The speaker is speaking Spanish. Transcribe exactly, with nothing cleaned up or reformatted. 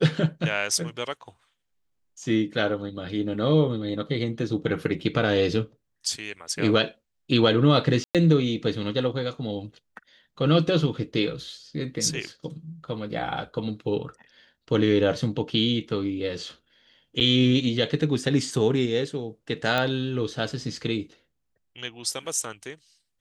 Ya es muy berraco. Sí, claro, me imagino, ¿no? Me imagino que hay gente súper friki para eso. Sí, demasiado. Igual, igual uno va creciendo y pues uno ya lo juega como con otros objetivos, ¿sí Sí, entiendes? Como, como ya, como por, por liberarse un poquito y eso. Y, y ya que te gusta la historia y eso, ¿qué tal los Assassin's Creed? me gustan bastante.